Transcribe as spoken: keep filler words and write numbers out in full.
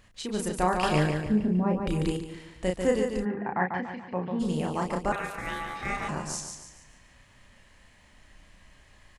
She was a dark-haired, pink and white beauty that fitted through artistic bohemia like a butterfly in a house.